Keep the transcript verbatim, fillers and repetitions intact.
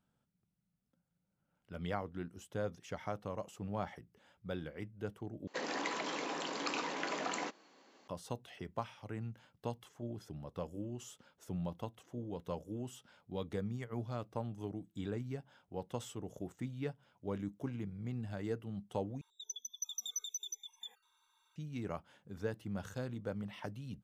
لم يعد للأستاذ شحاتة رأس واحد بل عدة رؤوس كسطح بحر تطفو ثم تغوص ثم تطفو وتغوص، وجميعها تنظر إلي وتصرخ في، ولكل منها يد طويلة ذات مخالب من حديد